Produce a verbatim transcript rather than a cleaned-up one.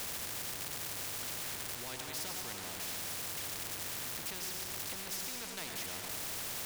Why do we suffer in life? Because in the scheme of nature,